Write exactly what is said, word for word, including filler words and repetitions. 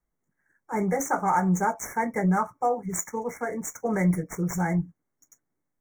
Ein besserer Ansatz scheint der Nachbau historischer Instrumente zu sein.